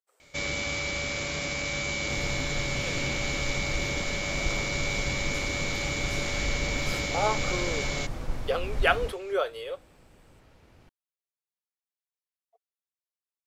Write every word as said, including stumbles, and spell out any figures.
아, 그 양, 양 종류 아니에요?